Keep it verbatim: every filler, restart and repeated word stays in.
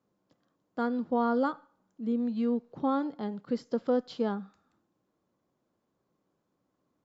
Tan Hwa Luck Lim Yew Kuan and Christopher Chia